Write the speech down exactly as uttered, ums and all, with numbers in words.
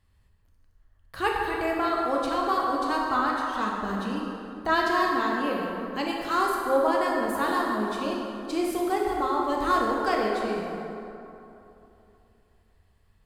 ખટખટેમાં ઓછામાં ઓછા પાંચ શાકભાજી, તાજા નારિયેળ અને ખાસ ગોવાના મસાલા હોય છે જે સુગંધમાં વધારો કરે છે.